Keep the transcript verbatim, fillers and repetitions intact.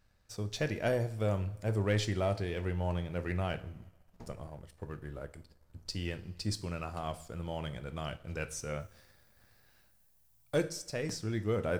So Chatty, I have um, I have a reishi latte every morning and every night. I don't know how much, probably like a tea and a teaspoon and a half in the morning and at night, and that's uh, it tastes really good. I